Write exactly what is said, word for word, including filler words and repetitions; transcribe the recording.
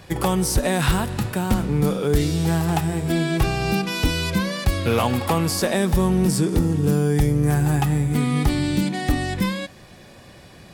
Con sẽ hát ca ngợi Ngài, lòng con sẽ vâng giữ lời Ngài.